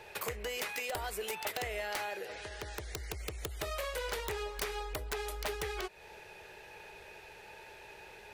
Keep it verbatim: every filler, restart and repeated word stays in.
खुद इतिहास लिखा यार।